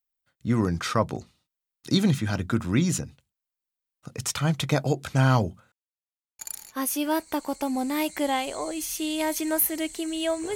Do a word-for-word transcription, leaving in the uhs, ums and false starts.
You were in trouble, even if you had a good reason. It's time to get up now. 味わったこともないくらい美味しい味のする君を